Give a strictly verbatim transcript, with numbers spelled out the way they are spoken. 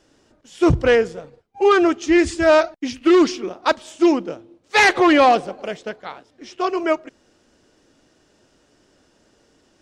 surpresa. Uma notícia esdrúxula, absurda, vergonhosa para esta casa. Estou no meu